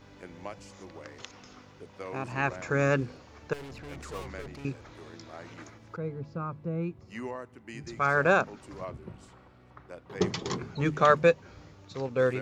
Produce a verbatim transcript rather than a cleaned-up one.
in much the way that those at half tread, thirty-three, twelve fifty. During my youth. Krager Soft eight. You are to be the fired up to others that they would. New carpet. It's a little dirty.